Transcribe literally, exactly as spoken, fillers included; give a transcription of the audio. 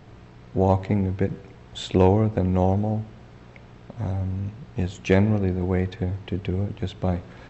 walking a bit slower than normal um, is generally the way to, to do it, just by